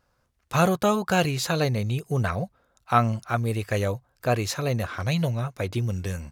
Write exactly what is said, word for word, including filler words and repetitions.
भारताव गारि सालायनायनि उनाव आं आमेरिकायाव गारि सालायनो हानाय नङा बायदि मोनदों।